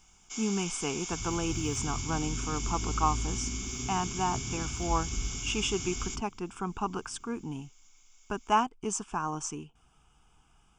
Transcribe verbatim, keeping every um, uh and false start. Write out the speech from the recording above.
You may say that the lady is not running for a public office, and that, therefore, she should be protected from public scrutiny, but that is a fallacy.